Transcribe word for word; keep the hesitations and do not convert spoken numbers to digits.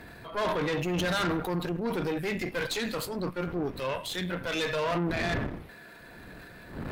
Poco gli aggiungeranno un contributo del venti per cento a fondo perduto, sempre per le donne